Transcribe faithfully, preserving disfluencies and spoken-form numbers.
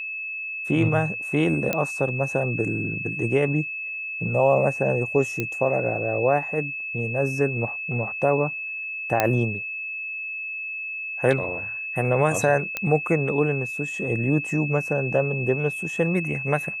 في مم. ما في اللي أثر مثلا بال... بالإيجابي، إن هو مثلا يخش يتفرج على واحد بينزل مح... محتوى تعليمي حلو. اه. احنا حصل. مثلا ممكن نقول إن السوشيال اليوتيوب مثلا ده من ضمن السوشيال ميديا